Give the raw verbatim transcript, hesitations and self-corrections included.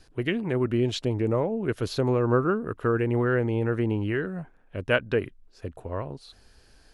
Again, it would be interesting to know if a similar murder occurred anywhere in the intervening year at that date, said Quarles.